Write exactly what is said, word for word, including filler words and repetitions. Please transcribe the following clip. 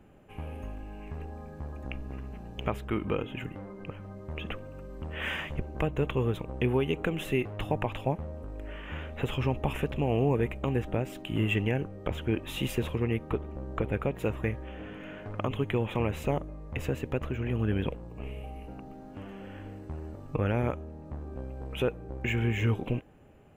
Parce que bah c'est joli, voilà, c'est tout. Il n'y a pas d'autre raison. Et vous voyez, comme c'est trois par trois, ça se rejoint parfaitement en haut avec un espace qui est génial. Parce que si ça se rejoignait côte, côte à côte, ça ferait un truc qui ressemble à ça. Et ça, c'est pas très joli en haut des maisons. Voilà. Ça, je vais... Je,